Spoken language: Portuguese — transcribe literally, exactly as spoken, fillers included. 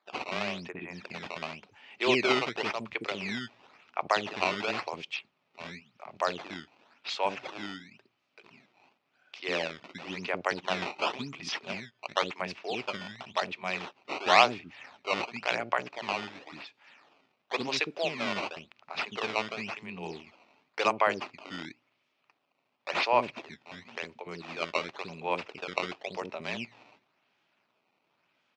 Tamanho, inteligência emocional. Eu odeio essa questão porque pra mim a parte hard é soft. A parte soft que é, que é a parte mais simples, né? A parte mais fofa, né? A parte mais suave. Então, cara, é a parte que é mais difícil. Quando você começa a se entrosar com um criminoso pela parte que é soft, é, como eu disse, a parte que eu não gosto, que é a parte de comportamento,